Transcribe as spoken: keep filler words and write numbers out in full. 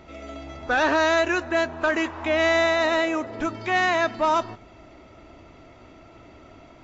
पहर दे तड़के उठ के बाप